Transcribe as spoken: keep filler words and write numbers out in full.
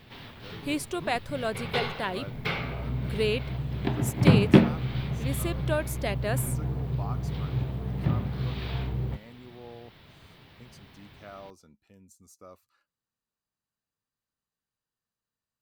Histopathological type, grade, stage, receptor status. And pins and stuff.